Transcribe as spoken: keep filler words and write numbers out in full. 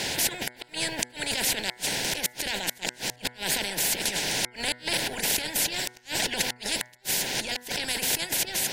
son también comunicacionales, es trabajar y trabajar en serio, ponerle urgencia a los proyectos y a las emergencias